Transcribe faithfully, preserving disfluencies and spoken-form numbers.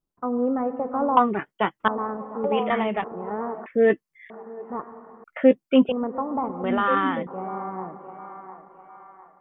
เอางี้ไหมแกก็ลองแบบจัดตารางชีวิตอะไรแบบเนี้ยคือแบบคือจริงๆมันต้องแบ่งเวลาแก